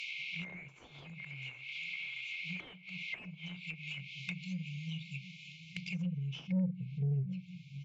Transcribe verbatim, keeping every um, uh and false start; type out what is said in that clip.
Беги нахуй.